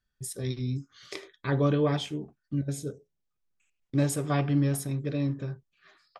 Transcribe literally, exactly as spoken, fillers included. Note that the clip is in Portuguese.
Isso aí. Agora eu acho nessa, nessa vibe meio sangrenta.